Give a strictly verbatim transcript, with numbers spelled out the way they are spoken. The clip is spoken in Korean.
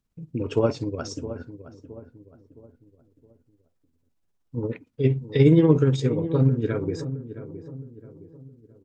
뭐 좋아지는 것 같습니다. 어, A- A님은 그럼 지금 어떤 일하고 계세요?